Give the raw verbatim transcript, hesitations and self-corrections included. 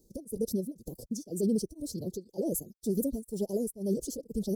Witam serdecznie w Meditalk. Dzisiaj zajmiemy się tą rośliną, czyli aloesem. Czy wiedzą Państwo, że aloes to najlepszy środek upiększający